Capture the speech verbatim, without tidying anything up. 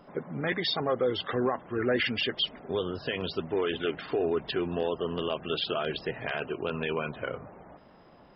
But maybe some of those corrupt relationships were the things the boys looked forward to more than the loveless lives they had when they went home.